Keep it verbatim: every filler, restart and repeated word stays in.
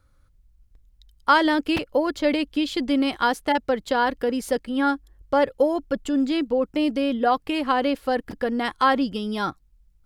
हालां के ओह् छड़े किश दिनें आस्तै प्रचार करी सकियां, पर ओह् पचुंजें वोटें दे लौह्‌के हारे फर्क कन्नै हारी गेइयां।